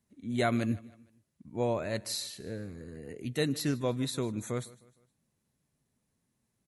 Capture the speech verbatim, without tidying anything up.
Jamen, hvor at øh, i den tid, hvor vi så den første